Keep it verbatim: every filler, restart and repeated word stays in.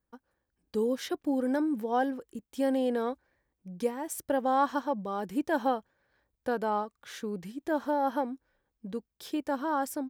दोषपूर्णं valve इत्यनेन ग्यास्प्रवाहः बाधितः तदा क्षुधितः अहं दुःखितः आसम्।